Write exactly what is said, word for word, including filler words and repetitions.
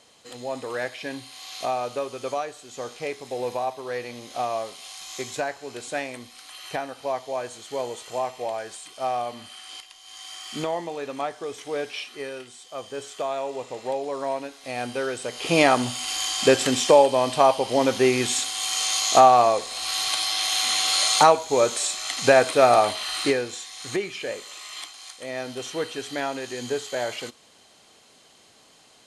in one direction, uh, though the devices are capable of operating uh, exactly the same counterclockwise as well as clockwise. Um, normally the micro switch is of this style with a roller on it, and there is a cam that's installed on top of one of these uh, outputs that uh, is V-shaped, and the switch is mounted in this fashion.